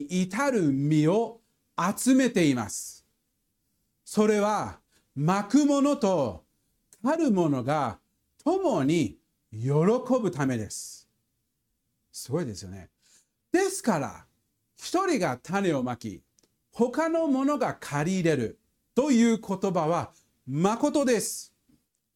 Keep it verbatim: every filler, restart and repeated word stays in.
至る実を集めています。それはまくものと狩るものが共に喜ぶためです。すごいですよね。ですから一人が種をまき、他の者が刈り入れるという言葉は誠です。